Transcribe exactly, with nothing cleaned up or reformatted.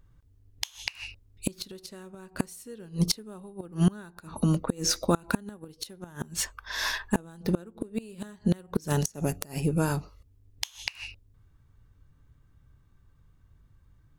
Ekiro kya bakasiro nikibaho buri mwaka omu kwezi kwa kana buri kibanza abantu barikubiiha narikuzaanisa bataahi baabo.